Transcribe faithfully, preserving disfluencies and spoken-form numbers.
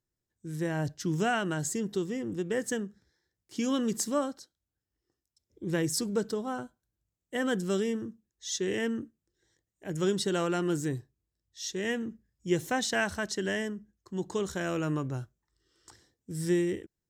והתשובה, מעשים טובים, ובעצם קיום המצוות והעיסוק בתורה, הם הדברים שהם הדברים של העולם הזה, שהם יפה שעה אחת שלהם כמו כל חיי העולם הבא.